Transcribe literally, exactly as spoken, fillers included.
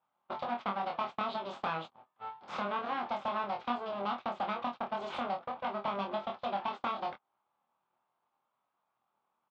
Aucun appareil de passage et de stage. Son membrane est oscillant de treize millimètres et ses vingt-quatre positions de couple vous permettent d'effectuer le passage de